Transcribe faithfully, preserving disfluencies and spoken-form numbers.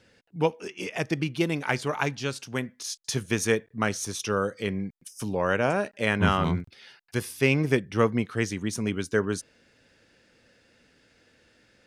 Well, at the beginning, I sort I just went to visit my sister in Florida, and mm-hmm. um, the thing that drove me crazy recently was there was